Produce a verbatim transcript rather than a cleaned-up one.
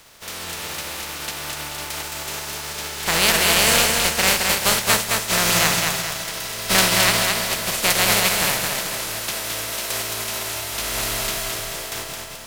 Javier de Aedo te trae su podcast Nominal. Nominal, especial año electoral.